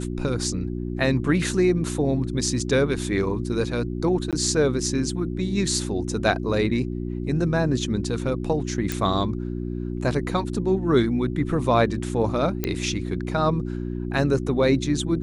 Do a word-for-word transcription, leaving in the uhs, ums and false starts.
person and briefly informed Missus Durbeyfield that her daughter's services would be useful to that lady in the management of her poultry farm, that a comfortable room would be provided for her if she could come, and that the wages would